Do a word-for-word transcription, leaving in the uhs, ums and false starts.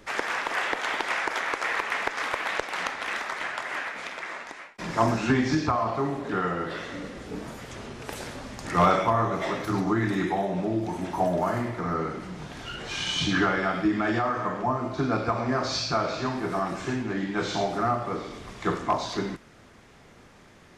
Comme j'ai dit tantôt que j'aurais peur de ne pas trouver les bons mots pour vous convaincre, si j'avais des meilleurs que moi, tu sais, la dernière citation que dans le film, là, ils ne sont grands parce que, parce que